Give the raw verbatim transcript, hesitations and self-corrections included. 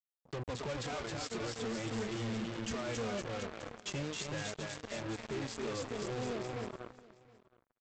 Don Pascual Chavez, the restorator, he tried to change that, and with this, the whole